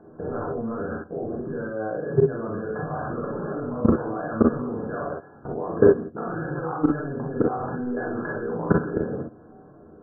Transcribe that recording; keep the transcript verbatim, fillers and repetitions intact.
relationer och hela det man kan vara en som olika på anledningen till att vi älskar